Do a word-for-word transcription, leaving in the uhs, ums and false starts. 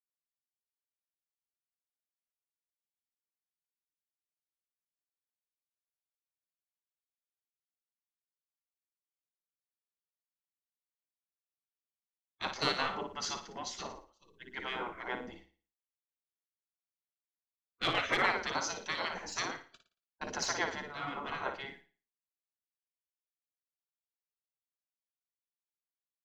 هتلاقي ناخد مثلا في مصر الجبال والحاجات دي. أول حاجة أنت لازم تعمل حساب أنت ساكن فين الأول، بلدك إيه؟